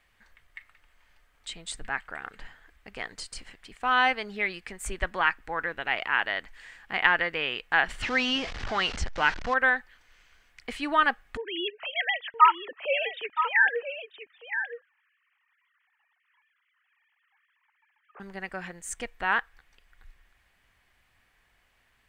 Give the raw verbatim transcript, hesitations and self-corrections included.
change the background again to two fifty-five, and here you can see the black border that I added. I added a, a three point black border. If you want to I'm going to go ahead and skip that.